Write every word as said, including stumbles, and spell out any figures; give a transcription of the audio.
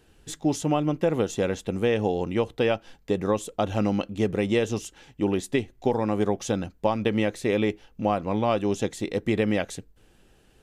Syyskuussa maailman terveysjärjestön W H O:n johtaja Tedros Adhanom Ghebreyesus julisti koronaviruksen pandemiaksi eli maailmanlaajuiseksi epidemiaksi.